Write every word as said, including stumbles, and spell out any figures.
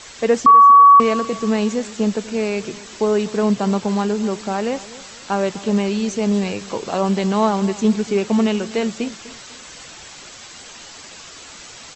Pero sí, pero sí, lo que tú me dices, siento que puedo ir preguntando como a los locales, a ver qué me dicen y me, a dónde no, a dónde sí, inclusive como en el hotel, ¿sí?